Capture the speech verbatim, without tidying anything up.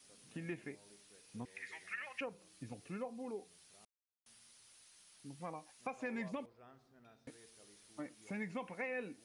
qui les fait. Donc ils ont plus leur job, ils ont plus leur boulot. Donc voilà, ça c'est un exemple. Ouais, c'est un exemple réel.